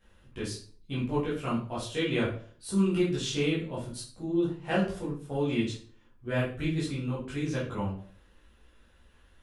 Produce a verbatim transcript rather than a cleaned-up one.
This, imported from Australia, soon gave the shade of its cool, healthful foliage where previously no trees had grown.